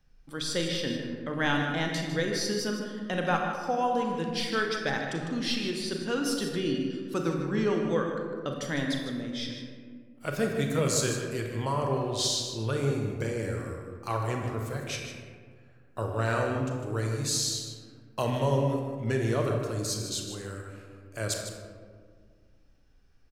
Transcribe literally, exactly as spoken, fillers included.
Conversation around anti-racism and about calling the church back to who she is supposed to be for the real work of transformation. I think because it, it models laying bare our imperfection around race, among many other places where, as